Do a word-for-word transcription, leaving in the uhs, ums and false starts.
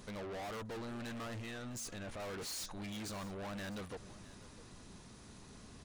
a water balloon in my hands, and if I were to squeeze on one end of the